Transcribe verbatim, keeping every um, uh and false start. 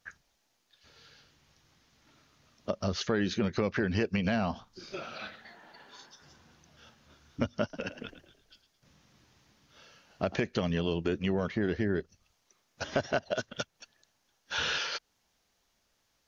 I was afraid he's going to come up here and hit me now. I picked on you a little bit and you weren't here to hear it.